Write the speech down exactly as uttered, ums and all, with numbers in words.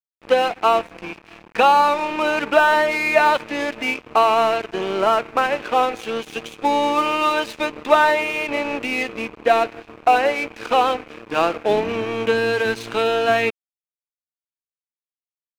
De afschiet, kamerblij achter die aarde. Laat mij gaan soos ek spoorloos verdwijn en deur die dak uitgaan. Daaronder is gelijk